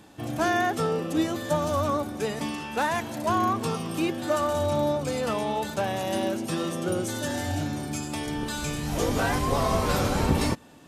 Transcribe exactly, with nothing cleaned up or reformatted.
Paddle wheel pumping, back water keep rolling on past just the same. Oh, back water.